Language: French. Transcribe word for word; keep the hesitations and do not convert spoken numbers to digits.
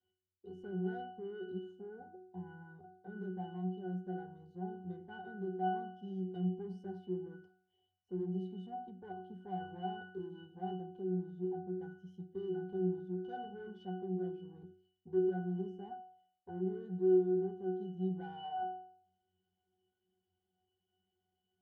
Et c'est vrai qu'il faut euh, un des parents qui reste à la maison, mais pas un des parents qui impose ça sur l'autre. C'est des discussions qu'il faut, qu'il faut avoir et voir dans quelle mesure on peut participer, dans quelle mesure, quel rôle chacun doit jouer. Déterminer ça au lieu de l'autre qui dit, bah,